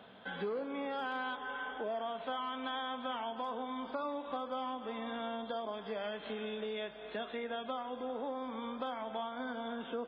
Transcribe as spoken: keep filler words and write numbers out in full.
الدنيا ورفعنا بعضهم فوق بعض درجات ليتخذ بعضهم بعضا